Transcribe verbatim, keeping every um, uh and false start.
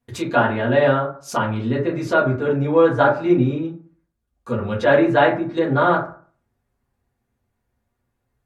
म्हजीं कार्यालयां सांगिल्ल्या त्या दिसांभीतर निवळ जातलीं न्ही? कर्मचारी जाय तितले नात.